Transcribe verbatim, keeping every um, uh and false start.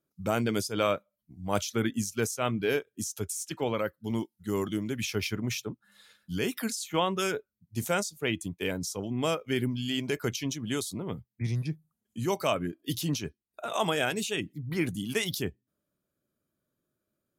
ben de mesela maçları izlesem de istatistik olarak bunu gördüğümde bir şaşırmıştım. Lakers şu anda defensive rating'de, yani savunma verimliliğinde kaçıncı biliyorsun değil mi? Birinci. Yok abi, ikinci. Ama yani şey bir değil de iki.